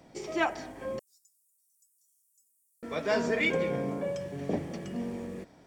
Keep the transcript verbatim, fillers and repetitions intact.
Подозрительно.